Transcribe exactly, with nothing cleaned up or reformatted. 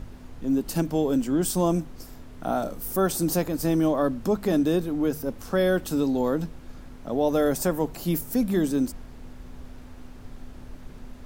in the temple in Jerusalem. Uh, First and Second Samuel are bookended with a prayer to the Lord. Uh, while there are several key figures in